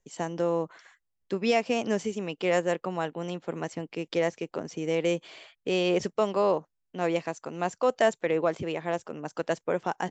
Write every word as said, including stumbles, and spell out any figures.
realizando tu viaje. No sé si me quieras dar como alguna información que quieras que considere. Eh, supongo no viajas con mascotas, pero igual si viajaras con mascotas, porfa,